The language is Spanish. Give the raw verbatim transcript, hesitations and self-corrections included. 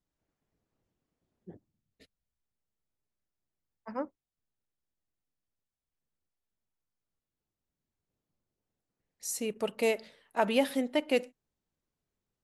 Ajá. Sí, porque había gente que